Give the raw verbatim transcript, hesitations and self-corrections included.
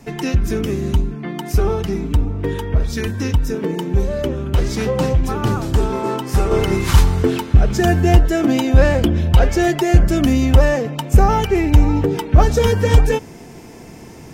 You did to me so deep. What you did to me, man. What you did to me so deep. What you did to me, man. What you did to me, man. So deep. What you did to me.